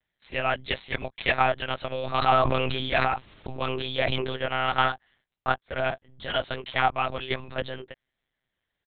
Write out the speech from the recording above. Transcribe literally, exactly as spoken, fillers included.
राज्यस्य मुख्यः जनसमूहः वङ्गीयः वङ्गीयहिन्दुजनाः अत्र जनसङ्ख्याबाहुल्यं भजन्ते।